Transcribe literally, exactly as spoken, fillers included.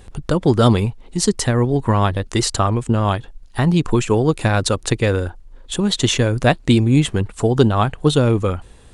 But Double Dummy is a terrible grind at this time of night, and he pushed all the cards up together, so as to show that the amusement for the night was over.